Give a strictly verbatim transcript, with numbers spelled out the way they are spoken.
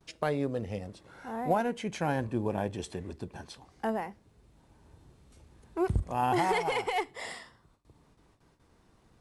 by human hands. Right. Why don't you try and do what I just did with the pencil? Okay. Aha.